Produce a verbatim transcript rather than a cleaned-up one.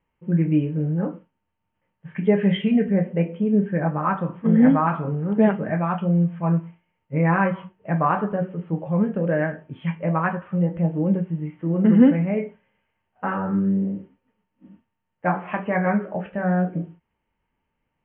gewesen, ne? Es gibt ja verschiedene Perspektiven für Erwartung, von mhm. Erwartungen. Ne? Ja. So Erwartungen von, ja, ich erwarte, dass das so kommt oder ich habe erwartet von der Person, dass sie sich so und so mhm. verhält. Ähm, das hat ja ganz oft da